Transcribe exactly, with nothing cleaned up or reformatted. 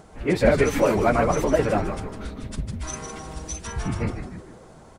You, sir, have been foiled by my wonderful laser downslope.